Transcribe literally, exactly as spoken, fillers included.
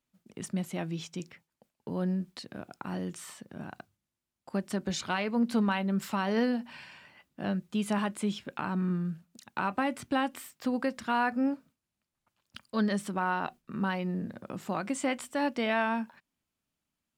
ist mir sehr wichtig. Und äh, als äh, kurze Beschreibung zu meinem Fall, äh, dieser hat sich am Arbeitsplatz zugetragen und es war mein Vorgesetzter, der